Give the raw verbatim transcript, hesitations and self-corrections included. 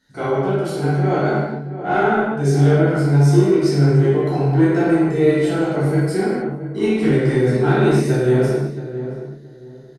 ¿A otra persona que lo haga? A decirle a una persona sí, se lo entrego completamente hecho a la perfección y que le quede mal y si saliera así.